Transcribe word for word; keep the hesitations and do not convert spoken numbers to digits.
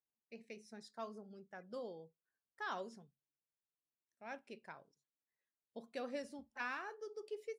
Perfeições causam muita dor? Causam. Claro que causa. Porque é o resultado do que